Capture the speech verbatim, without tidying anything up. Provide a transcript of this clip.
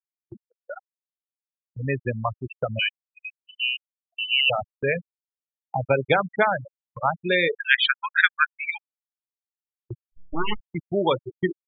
באמת זה משהו שאתה תעשה, אבל גם כאן, רק לרשתות חברתיות, כל הסיפור הזה,